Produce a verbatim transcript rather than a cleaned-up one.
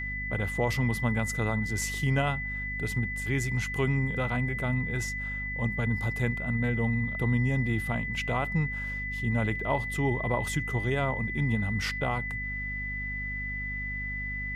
Bei der Forschung muss man ganz klar sagen, es ist China, das mit riesigen Sprüngen da reingegangen ist. Und bei den Patentanmeldungen dominieren die Vereinigten Staaten. China legt auch zu, aber auch Südkorea und Indien haben stark